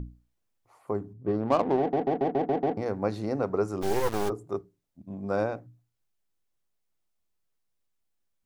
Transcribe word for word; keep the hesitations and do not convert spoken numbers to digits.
Foi bem maluco. Imagina, brasileiro, né?